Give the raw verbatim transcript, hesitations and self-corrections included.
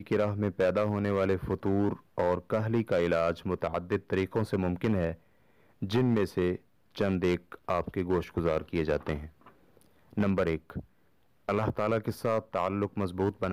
की राह में पैदा होने वाले फतूर और कहली का इलाज मुतअद्दिद तरीक़ों से मुमकिन है, जिनमें से चंद एक आपके गोश गुजार किए जाते हैं। नंबर एक, अल्लाह ताला के साथ ताल्लुक़ मजबूत बना